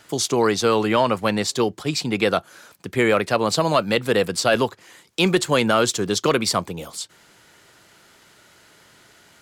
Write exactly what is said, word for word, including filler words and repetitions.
full stories early on of when they're still piecing together the periodic table. And someone like Medvedev would say, look, in between those two, there's got to be something else.